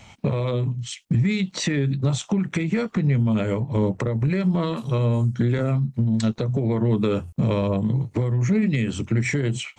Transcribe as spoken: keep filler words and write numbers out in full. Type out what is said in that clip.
Видите, насколько я понимаю, проблема для такого рода вооружений заключается